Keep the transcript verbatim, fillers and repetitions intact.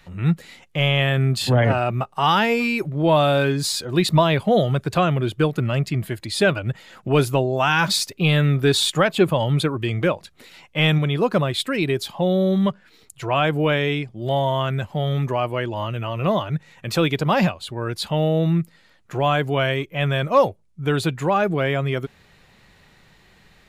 And right. um, I was, or at least my home at the time when it was built in nineteen fifty-seven, was the last in this stretch of homes that were being built. And when you look at my street, it's home, driveway, lawn, home, driveway, lawn, and on and on until you get to my house where it's home, driveway, and then, oh, there's a driveway on the other